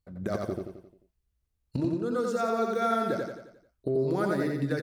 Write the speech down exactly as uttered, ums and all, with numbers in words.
addako. Mu nnono z'Abaganda omwana yeddira